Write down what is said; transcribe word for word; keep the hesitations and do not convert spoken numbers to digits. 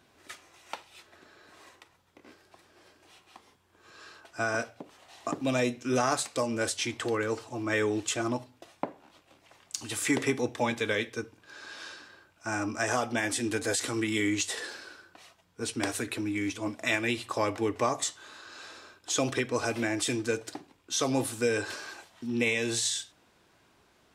Uh, when I last done this tutorial on my old channel, a few people pointed out that um, I had mentioned that this can be used, this method can be used on any cardboard box. Some people had mentioned that some of the N E S